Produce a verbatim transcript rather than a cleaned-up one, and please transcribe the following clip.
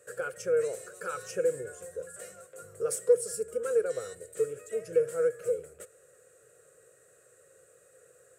Carcere rock, carcere musica. La scorsa settimana eravamo con il pugile Hurricane.